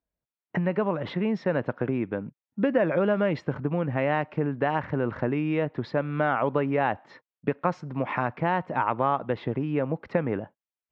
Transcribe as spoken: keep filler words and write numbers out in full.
أن قبل عشرين سنة تقريبا بدأ العلماء يستخدمون هياكل داخل الخلية تسمى عضيات بقصد محاكاة أعضاء بشرية مكتملة.